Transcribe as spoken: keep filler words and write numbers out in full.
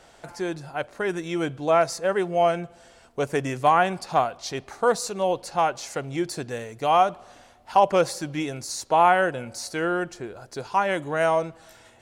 I pray that you would bless everyone with a divine touch, a personal touch from you today. God, help us to be inspired and stirred to, to higher ground